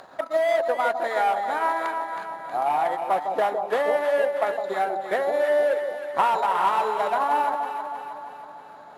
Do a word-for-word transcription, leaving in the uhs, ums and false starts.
Dumatayana ay pasyal de, pasyal de, halahala na.